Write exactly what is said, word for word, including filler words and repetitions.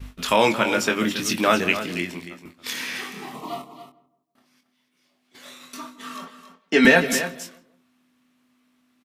vertrauen kann, dass er wirklich die Signale richtig lesen kann. Ihr merkt,